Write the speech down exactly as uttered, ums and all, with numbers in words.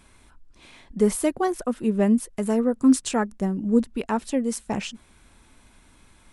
The sequence of events as I reconstruct them would be after this fashion.